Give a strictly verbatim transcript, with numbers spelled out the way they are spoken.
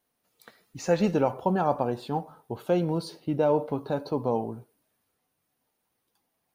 Il s'agit de leur première apparition au Famous Idaho Potato Bowl.